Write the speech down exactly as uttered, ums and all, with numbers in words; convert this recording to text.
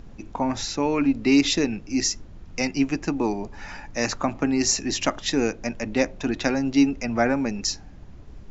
consolidation is inevitable as companies restructure and adapt to the challenging environment.